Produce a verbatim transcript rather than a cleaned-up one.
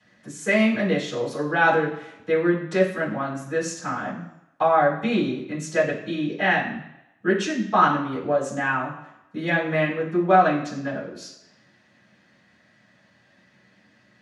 The same initials, or rather, they were different ones this time. R B instead of E N. Richard Bonamy it was now, the young man with the Wellington nose.